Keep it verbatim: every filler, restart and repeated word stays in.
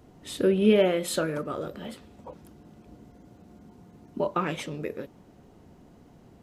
So yeah, sorry about that, guys. Well, I shouldn't be rude.